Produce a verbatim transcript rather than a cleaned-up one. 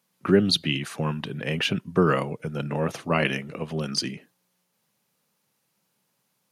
Grimsby formed an ancient borough in the North Riding of Lindsey.